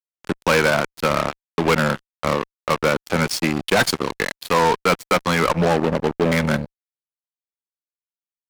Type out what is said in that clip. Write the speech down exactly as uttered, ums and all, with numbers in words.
to play that uh, the winner of, of that Tennessee Jacksonville game. So that's definitely a more winnable game than